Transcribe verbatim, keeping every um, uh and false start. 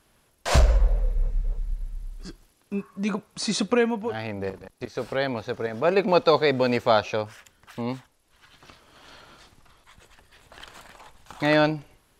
Hindi ko, si Supremo po. Ah, hindi. Si Supremo, Supremo. Balik mo to kay Bonifacio. Hmm? Ngayon,